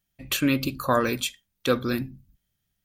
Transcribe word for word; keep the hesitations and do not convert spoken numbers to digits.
Trinity College, Dublin.